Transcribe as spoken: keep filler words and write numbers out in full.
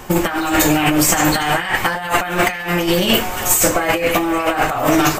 Utama Bunga Nusantara. Harapan kami sebagai pengelola Pak Unma